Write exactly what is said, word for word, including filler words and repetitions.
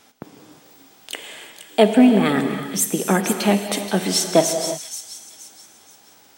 Every man is the architect of his destiny.